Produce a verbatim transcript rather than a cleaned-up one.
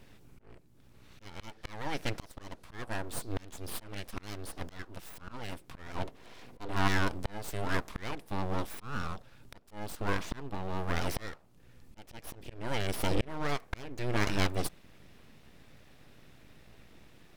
I really think that's why the Proverbs mention so many times about the folly of pride, and how those who are prideful will fall, but those who are humble will rise up. It takes some humility to say, you know what, I do not have this